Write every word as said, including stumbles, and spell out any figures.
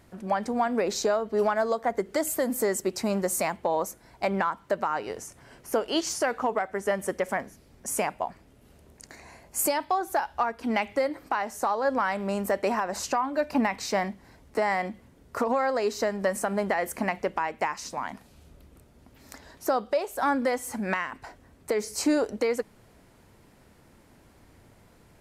one-to-one ratio, we want to look at the distances between the samples and not the values. So each circle represents a different sample. Samples that are connected by a solid line means that they have a stronger connection than correlation than something that is connected by a dashed line. So based on this map, there's two, there's a